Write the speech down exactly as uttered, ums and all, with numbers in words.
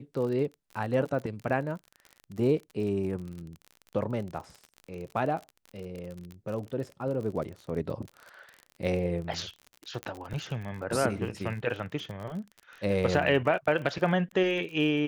de alerta temprana de eh, tormentas eh, para eh, productores agropecuarios, sobre todo. Eh, eso, eso está buenísimo, en verdad. Sí, sí. Son interesantísimos, ¿eh? Eh, o sea, eh, básicamente,